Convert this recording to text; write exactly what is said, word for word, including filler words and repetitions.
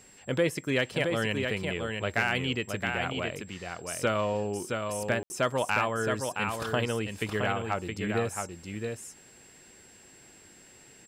And basically, I can't learn anything I can't new. Learn anything like I new. need it to like, be that I need way. It to be that way. So, so spent several spent hours several and hours finally and figured finally out how to do this. How to do this.